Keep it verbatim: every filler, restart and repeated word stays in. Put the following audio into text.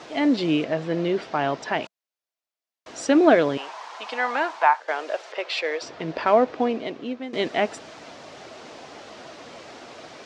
N G as the new file type. Similarly, you can remove background of pictures in PowerPoint and even in Excel.